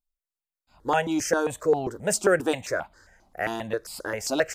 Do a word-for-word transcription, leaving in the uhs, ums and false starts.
My new show is called Mister Adventure, and it's a selection